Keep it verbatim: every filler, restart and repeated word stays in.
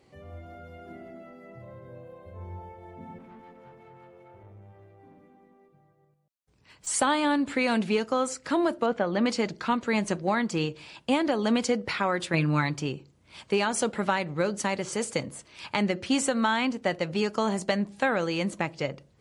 Scion pre-owned vehicles come with both a limited comprehensive warranty and a limited powertrain warranty. They also provide roadside assistance and the peace of mind that the vehicle has been thoroughly inspected.